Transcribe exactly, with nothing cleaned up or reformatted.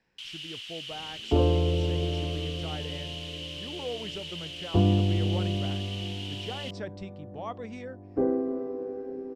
should be a fullback. Some people say he should be a tight end. You were always of the mentality to be a running back. The Giants had Tiki Barber here.